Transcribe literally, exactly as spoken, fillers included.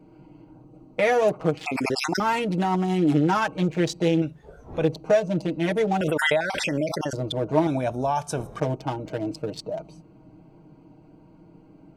Arrow pushing is mind-numbing and not interesting, but it's present in every one of the reaction mechanisms we're drawing. We have lots of proton transfer steps.